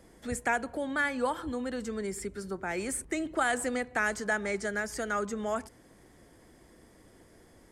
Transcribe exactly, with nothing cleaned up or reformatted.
O estado com o maior número de municípios do país tem quase metade da média nacional de mortes